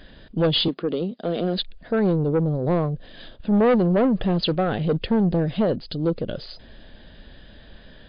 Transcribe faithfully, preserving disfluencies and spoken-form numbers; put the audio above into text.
Was she pretty? I asked, hurrying the women along, for more than one passer-by had turned their heads to look at us.